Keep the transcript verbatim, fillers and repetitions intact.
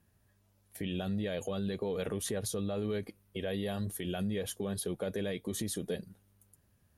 Finlandia hegoaldeko errusiar soldaduek irailean Finlandia eskuan zeukatela ikusi zuten.